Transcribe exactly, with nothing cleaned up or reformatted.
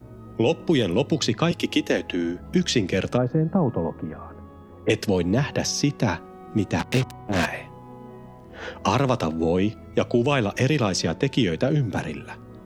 Loppujen lopuksi kaikki kiteytyy yksinkertaiseen tautologiaan. Et voi nähdä sitä, mitä et näe. Arvata voi ja kuvailla erilaisia tekijöitä ympärillä.